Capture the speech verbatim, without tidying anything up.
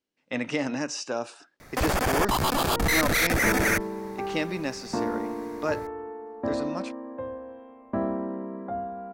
And again, that stuff, it just bores you. You know, it can, it can be necessary, but there's a much